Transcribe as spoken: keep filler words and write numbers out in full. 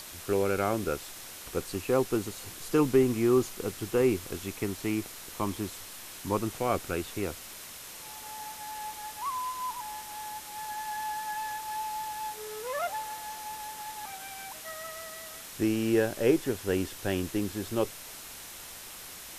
floor around us. But the shelf is still being used uh, today, as you can see from this modern fireplace here. The uh, age of these paintings is not